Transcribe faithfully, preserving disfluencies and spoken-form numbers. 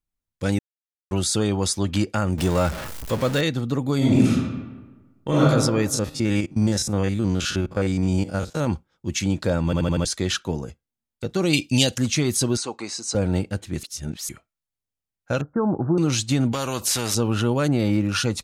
по незору своего слуги-ангела, попадает в другой мир. Он оказывается в теле местного юноши по имени Артам, ученика мамамской школы, который не отличается высокой социальной ответственностью. Артем вынужден бороться за выживание и решать